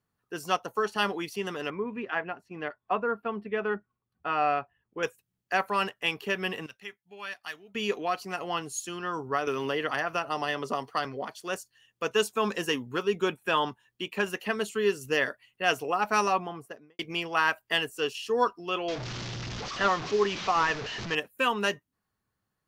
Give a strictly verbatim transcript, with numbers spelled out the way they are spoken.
This is not the first time we've seen them in a movie. I've not seen their other film together uh, with Efron and Kidman in The Paperboy. I will be watching that one sooner rather than later. I have that on my Amazon Prime watch list. But this film is a really good film because the chemistry is there. It has laugh out loud moments that made me laugh, and it's a short little hour and forty-five minute film that